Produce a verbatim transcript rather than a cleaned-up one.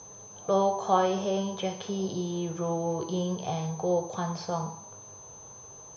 Loh Kok Heng Jackie Yi Ru Ying and Koh Guan Song